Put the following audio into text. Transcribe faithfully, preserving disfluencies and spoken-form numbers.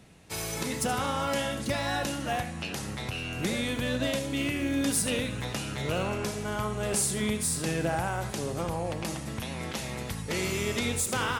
Guitar and Cadillac, revisiting music, running down the streets that I call home. It eats my